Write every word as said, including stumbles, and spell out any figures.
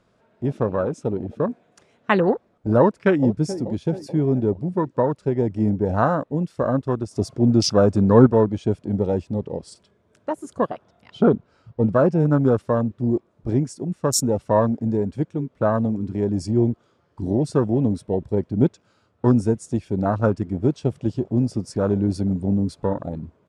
Eva Weiß, hallo Eva. Hallo. Laut K I bist du Geschäftsführerin der Buwog Bauträger GmbH und verantwortest das bundesweite Neubaugeschäft im Bereich Nordost. Das ist korrekt. Ja. Schön. Und weiterhin haben wir erfahren, du bringst umfassende Erfahrung in der Entwicklung, Planung und Realisierung großer Wohnungsbauprojekte mit und setzt dich für nachhaltige wirtschaftliche und soziale Lösungen im Wohnungsbau ein.